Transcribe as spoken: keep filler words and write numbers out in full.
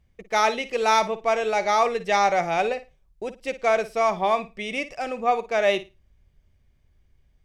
दीर्घकालिक लाभ पर लगाओल जा रहल उच्च कर सँ हम पीड़ित अनुभव करैत